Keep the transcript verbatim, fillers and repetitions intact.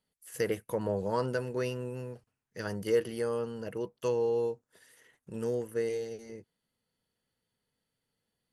Series como Gundam Wing, Evangelion, Naruto, Nube.